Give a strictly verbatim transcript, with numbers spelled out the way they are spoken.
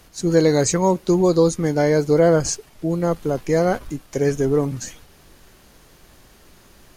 Su delegación obtuvo dos medallas doradas, una plateada y tres de bronce.